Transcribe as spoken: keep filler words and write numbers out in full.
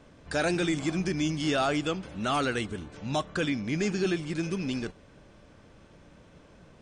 கரங்களில் இருந்து நீங்கிய ஆயுதம் நாளடைவில் மக்களின் நினைவுகளில் இருந்தும் நீங்க